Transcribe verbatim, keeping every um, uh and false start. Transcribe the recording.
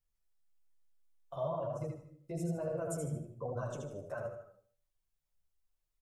哦，就就是那那些员工他就不干了。